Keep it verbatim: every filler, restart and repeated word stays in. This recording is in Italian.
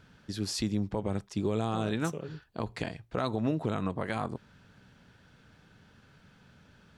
su siti un po' particolari, no? Ok, però comunque l'hanno pagato.